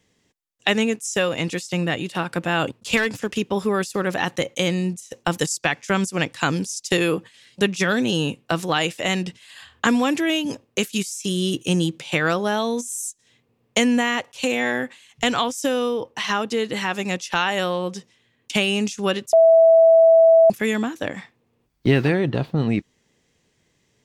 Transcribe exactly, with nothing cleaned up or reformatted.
I think it's so interesting that you talk about caring for people who are sort of at the end of the spectrums when it comes to the journey of life. And I'm wondering if you see any parallels in that care. And also, how did having a child change what it's for your mother? Yeah, there are definitely